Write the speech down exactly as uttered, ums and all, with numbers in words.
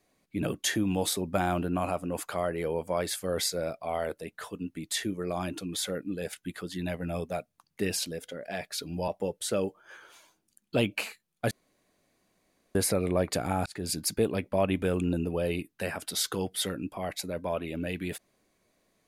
you know, too muscle bound and not have enough cardio, or vice versa, or they couldn't be too reliant on a certain lift because you never know that this lift or X and whop up. So like, I this that I'd like to ask is, it's a bit like bodybuilding in the way they have to sculpt certain parts of their body, and maybe if